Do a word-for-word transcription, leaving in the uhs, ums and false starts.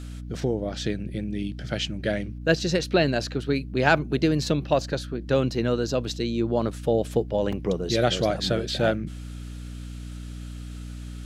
the four of us in in the professional game. Let's just explain this, because we we haven't we do in some podcasts, we don't in others. Obviously, you're one of four footballing brothers. Yeah, that's right. So it's um